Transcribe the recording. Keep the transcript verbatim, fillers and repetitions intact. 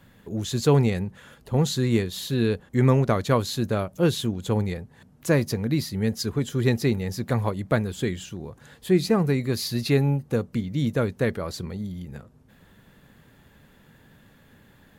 五十周年，同时也是云门舞蹈教室的二十五周年，在整个历史里面只会出现这一年是刚好一半的岁数、啊、所以这样的一个时间的比例到底代表什么意义呢？